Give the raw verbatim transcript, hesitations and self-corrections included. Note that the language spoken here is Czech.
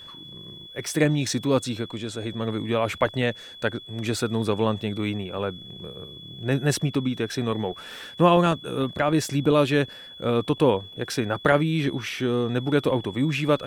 extrémních situacích, jakože se hejtmanovi udělá špatně, tak může sednout za volant někdo jiný, ale ne, nesmí to být jaksi normou. No a ona právě slíbila, že toto jaksi napraví, že už nebude to auto využívat